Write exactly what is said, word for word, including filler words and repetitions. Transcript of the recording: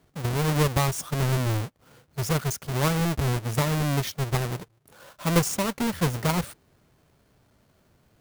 Roya Bas Hananu, Zakas Kilayan, Zion Mishnah David. Hamasaki has gaf